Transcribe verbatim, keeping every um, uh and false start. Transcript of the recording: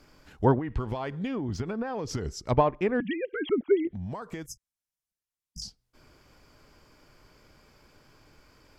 where we provide news and analysis about energy efficiency, markets,